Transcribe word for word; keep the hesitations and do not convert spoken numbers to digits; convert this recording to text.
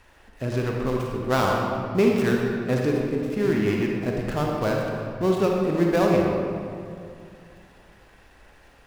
As it approached the ground, nature, as if infuriated at the conquest, rose up in rebellion.